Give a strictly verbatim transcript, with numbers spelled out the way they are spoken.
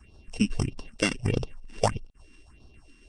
complete that would fight.